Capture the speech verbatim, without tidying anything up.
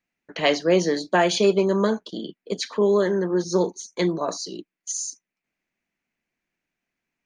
advertise razors by shaving a monkey. It's cruel and results in lawsuits.